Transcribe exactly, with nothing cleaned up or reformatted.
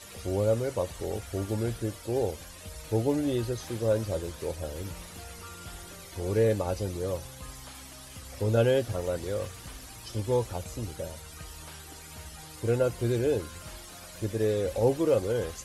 구원함을 받고 복음을 듣고 복음을 위해서 수고한 자들 또한 돌에 맞으며 고난을 당하며 죽어갔습니다. 그러나 그들은 그들의 억울함을